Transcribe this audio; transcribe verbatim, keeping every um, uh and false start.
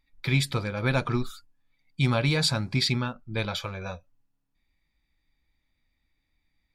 Cristo de la Veracruz y María Santísima de la Soledad.